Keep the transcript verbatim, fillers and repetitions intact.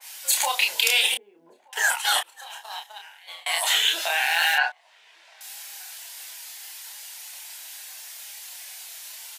fucking game.